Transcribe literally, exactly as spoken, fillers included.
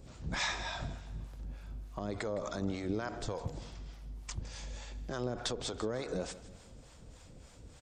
I got a new laptop. Now laptops are great, they're